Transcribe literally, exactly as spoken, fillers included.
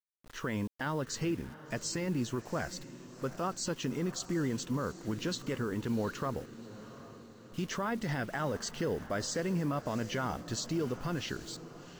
trained Alex Hayden at Sandy's request, but thought such an inexperienced merc would just get her into more trouble. He tried to have Alex killed by setting him up on a job to steal the Punishers.